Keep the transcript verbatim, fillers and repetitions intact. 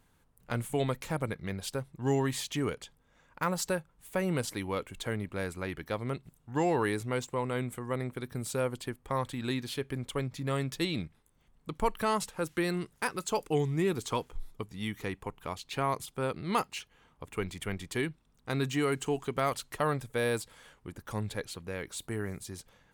and former Cabinet Minister Rory Stewart. Alistair famously worked with Tony Blair's Labour government. Rory is most well known for running for the Conservative Party leadership in twenty nineteen. The podcast has been at the top or near the top of the U K podcast charts for much of twenty twenty-two, and the duo talk about current affairs with the context of their experiences